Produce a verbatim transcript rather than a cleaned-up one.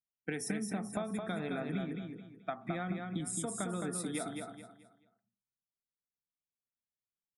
Presenta fábrica de ladrillo, tapial y zócalo de sillares.